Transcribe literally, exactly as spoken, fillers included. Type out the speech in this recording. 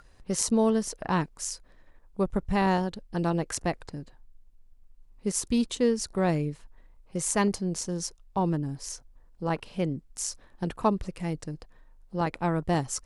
His smallest acts were prepared and unexpected. His speeches grave, his sentences ominous, like hints, and complicated, like arabesque.